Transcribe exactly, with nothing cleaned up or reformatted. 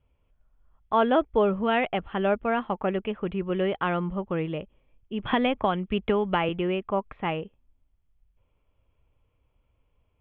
অলপ পঢ়ুৱাৰ এফালৰ পৰা সকলোকে সুধিবলৈ আৰম্ভ কৰিলে ইফালে কণপিতৌ বাইদেৱে কক চাই